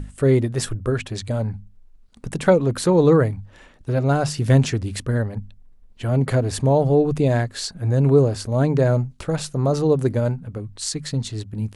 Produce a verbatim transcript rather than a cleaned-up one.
afraid that this would burst his gun. But the trout looked so alluring that at last he ventured the experiment. John cut a small hole with the axe, and then Willis, lying down, thrust the muzzle of the gun about six inches beneath